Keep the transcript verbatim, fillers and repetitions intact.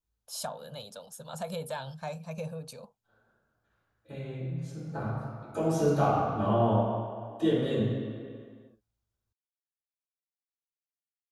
小的那一种是吗？才可以这样，还还可以喝酒。诶，是大公司大，然后店面